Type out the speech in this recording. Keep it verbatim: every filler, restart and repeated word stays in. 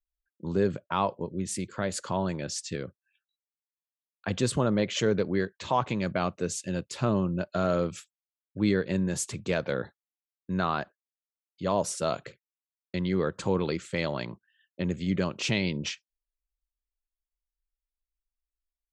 live out what we see Christ calling us to. I just want to make sure that we're talking about this in a tone of we are in this together, not y'all suck and you are totally failing. And if you don't change,